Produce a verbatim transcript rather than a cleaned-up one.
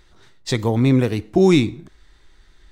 שגורמים לריפוי,